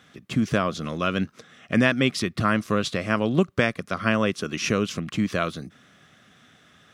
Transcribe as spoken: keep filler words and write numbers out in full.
in two thousand eleven, and that makes it time for us to have a look back at the highlights of the shows from two thousand.